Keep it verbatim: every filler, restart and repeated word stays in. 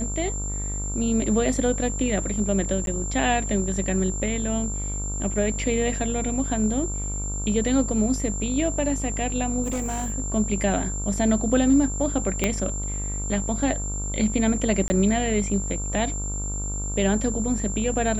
mi, voy a hacer otra actividad. Por ejemplo, me tengo que duchar, tengo que secarme el pelo, aprovecho ahí de dejarlo remojando y yo tengo como un cepillo para sacar la mugre más complicada. O sea, no ocupo la misma esponja porque eso, la esponja es finalmente la que termina de desinfectar, pero antes ocupo un cepillo para